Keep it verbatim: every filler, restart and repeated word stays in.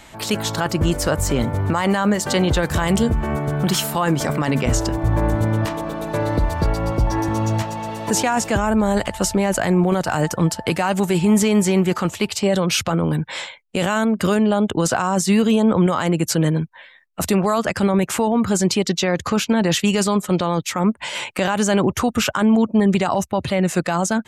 Klick-Strategie zu erzählen. Mein Name ist Jenny Joy Kreindl und ich freue mich auf meine Gäste. Das Jahr ist gerade mal etwas mehr als einen Monat alt und egal wo wir hinsehen, sehen wir Konfliktherde und Spannungen. Iran, Grönland, U S A, Syrien, um nur einige zu nennen. Auf dem World Economic Forum präsentierte Jared Kushner, der Schwiegersohn von Donald Trump, gerade seine utopisch anmutenden Wiederaufbaupläne für Gaza